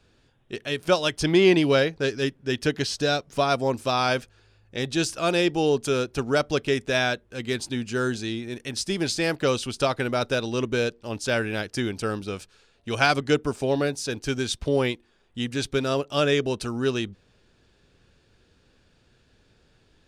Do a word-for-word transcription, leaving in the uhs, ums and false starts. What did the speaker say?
it, it felt like, to me anyway, they, they, they took a step five on five and just unable to to replicate that against New Jersey. And, and Steven Stamkos was talking about that a little bit on Saturday night too, in terms of you'll have a good performance, and to this point, you've just been un- unable to really